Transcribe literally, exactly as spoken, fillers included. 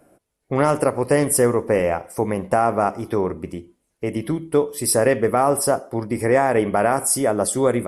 Un'altra potenza europea fomentava i Torbidi, e di tutto si sarebbe valsa pur di creare imbarazzi alla sua rival.